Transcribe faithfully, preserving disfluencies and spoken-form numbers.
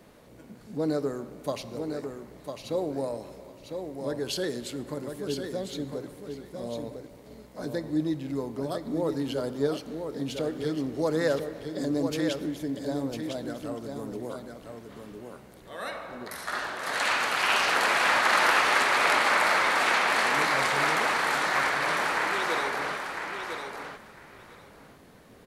One other possibility. One other possibility. So, uh, so uh, like I say, it's quite a fancy, but uh, I think we need to do a lot more of these ideas and start taking what if, and then chase these things down and find out how they're going to work. All right.